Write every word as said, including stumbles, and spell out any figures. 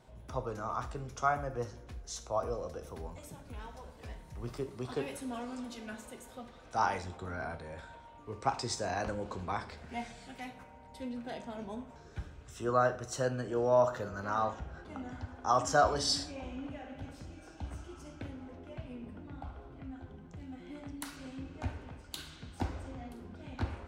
Probably not. I can try and maybe support you a little bit for one. It's okay, I won't do it. We could, we I'll could. do it tomorrow in the gymnastics club. That is a great idea. We'll practice there and then we'll come back. Yeah, okay. two hundred and thirty pounds a month. If you like, pretend that you're walking and then I'll, I'll tell this.